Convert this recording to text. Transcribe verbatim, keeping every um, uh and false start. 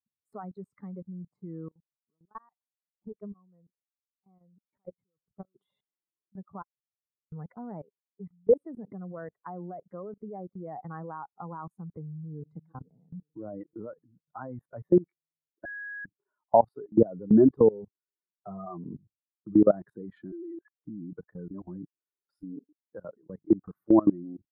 So I just kind of need to relax, take a moment, and try to approach the class. I'm like, all right, if this isn't going to work, I let go of the idea and I allow, allow something new to come in. Right. I, I think also, yeah, the mental um, relaxation is key because, you know, when, uh, like in performing,